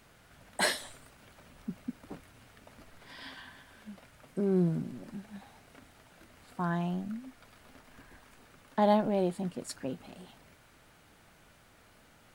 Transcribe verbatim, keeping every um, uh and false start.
Mm, fine. I don't really think it's creepy.